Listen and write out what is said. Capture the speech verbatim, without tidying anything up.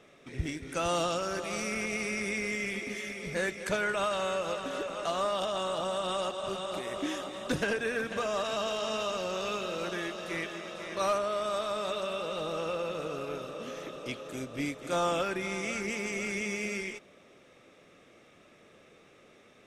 भिखारी है खड़ा आपके दरबार के पास, एक भिखारी